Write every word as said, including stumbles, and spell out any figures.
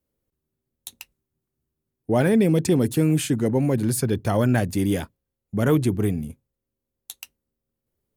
Wane ne mataimakin shugaban Majalisar Dattawan Najeriya? Barau Jibrin ne.